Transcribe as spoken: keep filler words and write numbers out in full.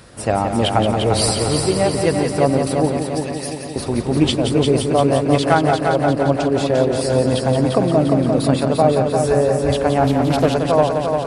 Mieszkania rozróżnienie z jednej strony usługi, usługi publiczne, z drugiej strony mieszkania, które będą łączyły się z mieszkaniami komunalnymi, sąsiadowały z mieszkaniami. Myślę, że to